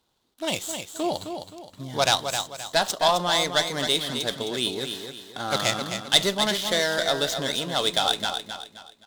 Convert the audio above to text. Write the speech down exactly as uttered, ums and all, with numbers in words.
Nice. Nice. Cool. Cool. cool. Yeah. What else? What else? That's, That's all, all my, my recommendations, recommendations, I believe. I believe. Um, okay. Okay. I did want to share a listener email we got.